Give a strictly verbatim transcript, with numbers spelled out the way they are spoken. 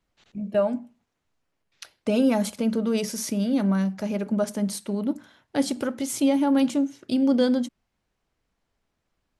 Então, tem, acho que tem tudo isso sim, é uma carreira com bastante estudo, mas te propicia realmente ir mudando de.